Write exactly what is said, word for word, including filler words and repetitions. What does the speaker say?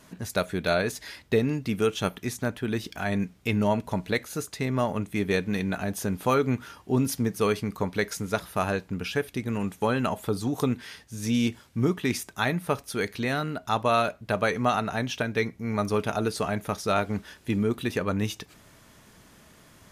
es dafür da ist. Denn die Wirtschaft ist natürlich ein enorm komplexes Thema und wir werden in einzelnen Folgen uns mit solchen komplexen Sachverhalten beschäftigen und wollen auch versuchen, sie möglichst einfach zu erklären, aber dabei immer an Einstein denken, man sollte alles so einfach sagen wie möglich, aber nicht